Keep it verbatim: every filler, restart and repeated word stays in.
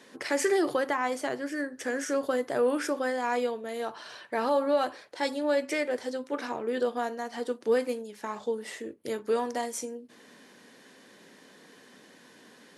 还是得回答一下，就是诚实回答、如实回答有没有。然后，如果他因为这个他就不考虑的话，那他就不会给你发后续，也不用担心。